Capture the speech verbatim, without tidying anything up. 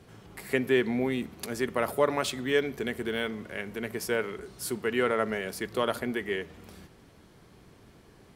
gente muy... Es decir, para jugar Magic bien tenés que, tener, eh, tenés que ser superior a la media. Es decir, toda la gente que...